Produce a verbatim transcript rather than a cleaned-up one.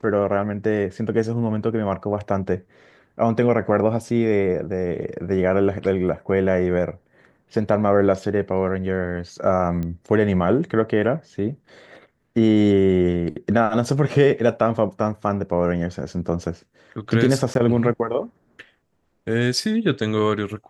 pero realmente siento que ese es un momento que me marcó bastante. Aún tengo recuerdos así de, de, de llegar a la, de la escuela y ver, sentarme a ver la serie de Power Rangers, um, Furia Animal, creo que era, sí. Y nada, no sé por qué era tan, fa- tan fan de Power Rangers en ese entonces. ¿Tú ¿Tú tienes crees? así algún Ujú. recuerdo? Eh, sí, yo tengo varios recuerdos